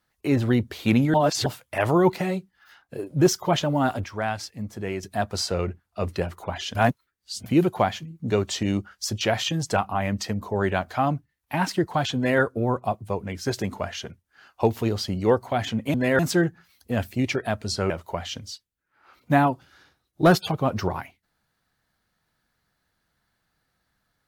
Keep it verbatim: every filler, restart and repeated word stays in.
Is repeating yourself ever okay? This question I want to address in today's episode of Dev Question. So if you have a question, you can go to suggestions dot i am tim corey dot com, ask your question there, or upvote an existing question. Hopefully you'll see your question in there answered in a future episode of questions. Now, let's talk about dry.